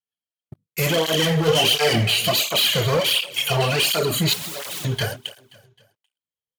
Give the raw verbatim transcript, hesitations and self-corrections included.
Era la llengua dels nens, dels pescadors i de la resta d'oficis de la ciutat.